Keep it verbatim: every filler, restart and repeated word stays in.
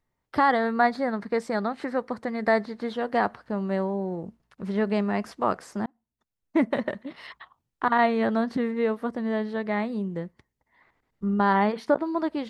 Cara, eu imagino, porque assim, eu não tive a oportunidade de jogar, porque o meu videogame é o Xbox, né? Ai, eu não tive a oportunidade de jogar ainda. Mas todo mundo que